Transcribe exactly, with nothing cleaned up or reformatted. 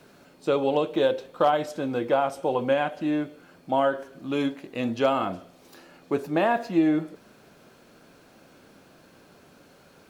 So we'll look at Christ in the Gospel of Matthew, Mark, Luke, and John. With Matthew,